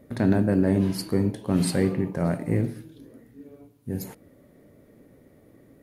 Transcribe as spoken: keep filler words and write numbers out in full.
Another line is going to coincide with our F. Just